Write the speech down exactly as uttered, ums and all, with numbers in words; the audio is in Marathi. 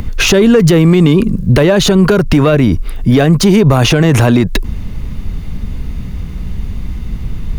शैल जैमिनी, दयाशंकर तिवारी यांचीही भाषणे झालीत.